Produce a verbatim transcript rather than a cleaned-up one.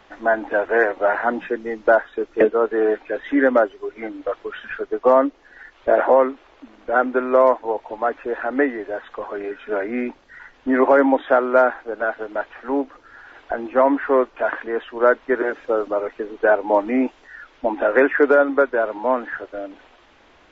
منطقه و همچنین بحث تعداد کثیر مجروحین و کشته شدگان در حال الحمدلله با کمک همه دستگاه‌های اجرایی نیروهای مسلح به نحو مطلوب انجام شد، تخلیه صورت گرفت و مراکز درمانی منتقل شدن و درمان شدن.